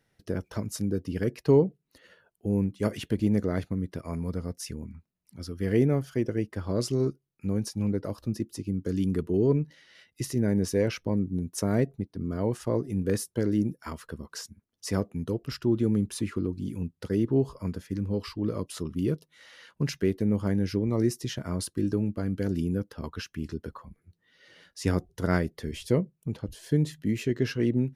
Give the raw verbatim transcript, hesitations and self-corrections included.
der tanzende Direktor. Und ja, ich beginne gleich mal mit der Anmoderation. Also Verena Friederike Hasel, neunzehnhundertachtundsiebzig in Berlin geboren, ist in einer sehr spannenden Zeit mit dem Mauerfall in Westberlin aufgewachsen. Sie hat ein Doppelstudium in Psychologie und Drehbuch an der Filmhochschule absolviert und später noch eine journalistische Ausbildung beim Berliner Tagesspiegel bekommen. Sie hat drei Töchter und hat fünf Bücher geschrieben,